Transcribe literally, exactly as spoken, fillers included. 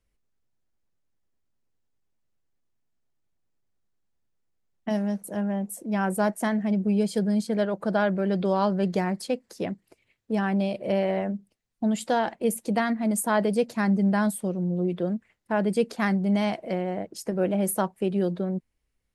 Evet, evet. Ya zaten hani bu yaşadığın şeyler o kadar böyle doğal ve gerçek ki. Yani e, sonuçta eskiden hani sadece kendinden sorumluydun. Sadece kendine e, işte böyle hesap veriyordun.